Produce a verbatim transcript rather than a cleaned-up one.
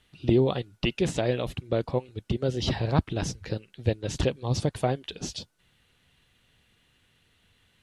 Leo ein dickes Seil auf dem Balkon, mit dem er sich herablassen kann, wenn das Treppenhaus verqualmt ist.